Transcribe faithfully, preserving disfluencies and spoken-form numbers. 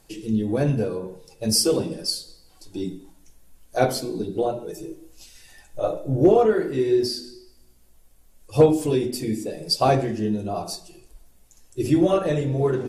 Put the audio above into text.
innuendo and silliness, to be absolutely blunt with you. Uh, water is hopefully two things, hydrogen and oxygen. If you want any more to